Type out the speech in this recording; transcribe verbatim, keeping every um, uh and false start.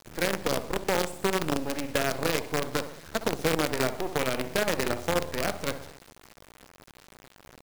Trento ha proposto numeri da record a conferma della popolarità e della forte attrattività